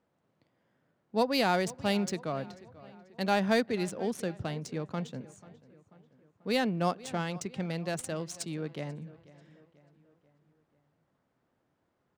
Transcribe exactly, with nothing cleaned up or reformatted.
What we are is plain to God, and I hope it is also plain to your conscience. We are not trying to commend ourselves to you again.